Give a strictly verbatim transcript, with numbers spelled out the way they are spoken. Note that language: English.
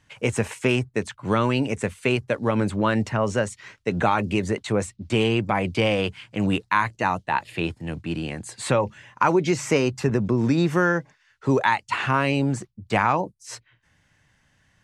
It's a faith that's growing. It's a faith that Romans one tells us that God gives it to us day by day, and we act out that faith in obedience. So I would just say to the believer who at times doubts,